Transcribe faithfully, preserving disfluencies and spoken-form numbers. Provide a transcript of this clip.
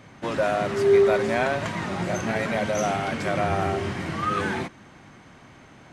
Dan sekitarnya, karena ini adalah acara